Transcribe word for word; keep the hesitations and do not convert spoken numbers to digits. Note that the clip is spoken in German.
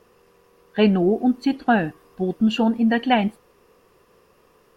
Renault und Citroën boten schon in der kleinsten